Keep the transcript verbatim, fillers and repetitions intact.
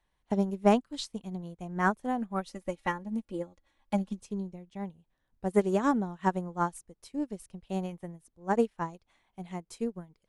Having vanquished the enemy, they mounted on horses they found in the field and continued their journey. Brasiliano, having lost but two of his companions in this bloody fight and had two wounded,